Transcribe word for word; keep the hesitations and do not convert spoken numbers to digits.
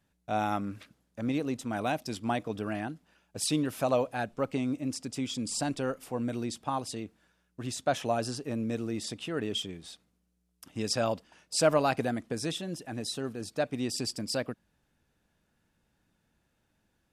Um, immediately to my left is Michael Duran, a senior fellow at Brookings Institution's Center for Middle East Policy, where he specializes in Middle East security issues. He has held several academic positions and has served as Deputy Assistant Secretary